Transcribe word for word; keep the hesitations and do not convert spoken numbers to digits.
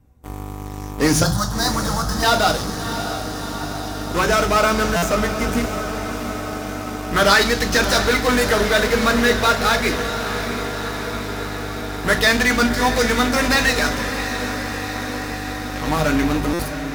लेकिन सचमुच में मुझे वो दिन याद आ रही है, दो हज़ार बारह में हमने समिट की थी। मैं राजनीतिक चर्चा बिल्कुल नहीं करूंगा, लेकिन मन में एक बात आ गई। मैं केंद्रीय मंत्रियों को निमंत्रण देने गया था, हमारा निमंत्रण